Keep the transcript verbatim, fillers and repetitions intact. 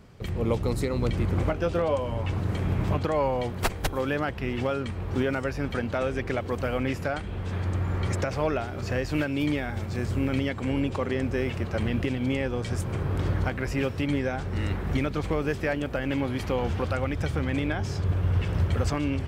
o lo considero un buen título. Aparte otro, otro problema que igual pudieron haberse enfrentado es de que la protagonista está sola, o sea, es una niña, o sea, es una niña común y corriente que también tiene miedos, es, ha crecido tímida, mm. y en otros juegos de este año también hemos visto protagonistas femeninas, pero son